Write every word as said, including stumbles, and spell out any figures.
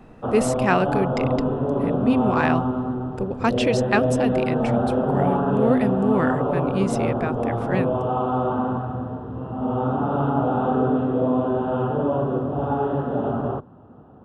This Calico did, and meanwhile, the watchers outside the entrance were growing more and more uneasy about their friend.